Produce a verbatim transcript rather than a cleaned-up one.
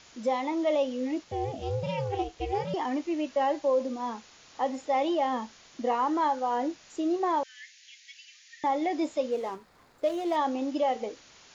ஜனங்களை இழுத்து எந்திரங்களை கிளறி அனுப்பிவிட்டால் போதுமா? அது சரியா? டிராமாவால் சினிமாவால் நல்லது செய்யலாம் செய்யலாம் என்கிறார்கள்.